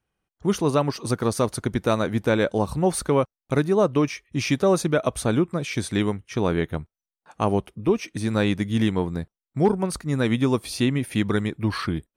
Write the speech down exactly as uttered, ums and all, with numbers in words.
Вышла замуж за красавца-капитана Виталия Лохновского, родила дочь и считала себя абсолютно счастливым человеком. А вот дочь Зинаиды Гелимовны Мурманск ненавидела всеми фибрами души,